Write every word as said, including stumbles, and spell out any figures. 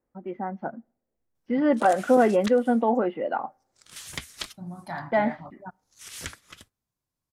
啊，第三层，其实本科和研究生都会学到。怎么感觉好像